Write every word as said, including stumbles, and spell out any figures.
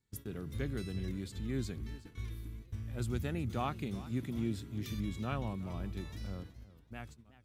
that are bigger than you're used to using. As with any docking, you can use you should use nylon line to uh, maximize